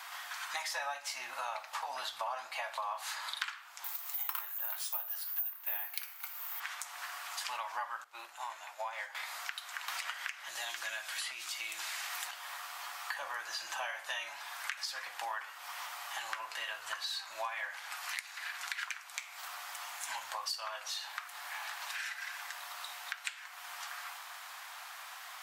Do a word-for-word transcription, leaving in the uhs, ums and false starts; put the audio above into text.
Next, I like to uh, pull this bottom cap off and uh, slide this boot back. It's a little rubber boot on the wire. And then I'm going to proceed to cover this entire thing, the circuit board, and a little bit of this wire on both sides.